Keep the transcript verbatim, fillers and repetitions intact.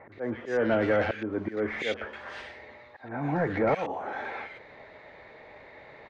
things here, and then I gotta head to the dealership. And then where to go?